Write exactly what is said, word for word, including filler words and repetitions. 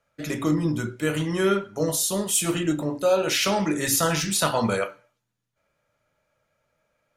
Les communes de Périgneux, Bonson, Sury-le-Comtal, Chambles et Saint-Just-Saint-Rambert.